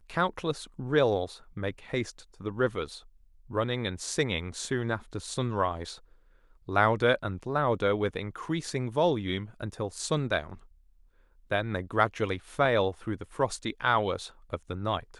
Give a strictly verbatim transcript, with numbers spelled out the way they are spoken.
Countless rills make haste to the rivers, running and singing soon after sunrise, louder and louder with increasing volume until sundown. Then they gradually fail through the frosty hours of the night.